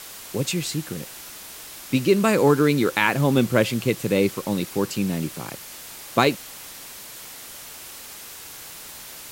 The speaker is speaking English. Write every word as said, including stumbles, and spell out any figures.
What's your secret? Begin by ordering your at-home impression kit today for only fourteen ninety-five. Bye.